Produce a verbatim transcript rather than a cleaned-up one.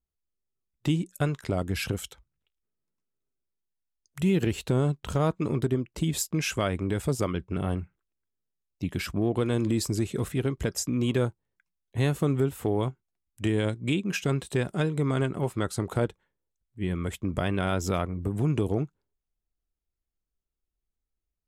Die Anklageschrift. Die Richter traten unter dem tiefsten Schweigen der Versammelten ein. Die Geschworenen ließen sich auf ihren Plätzen nieder. Herr von Villefort, der Gegenstand der allgemeinen Aufmerksamkeit, wir möchten beinahe sagen Bewunderung,